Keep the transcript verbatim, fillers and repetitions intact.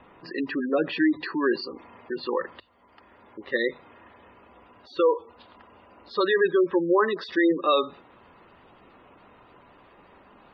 into luxury tourism resort. Okay? So, Saudi Arabia is going from one extreme of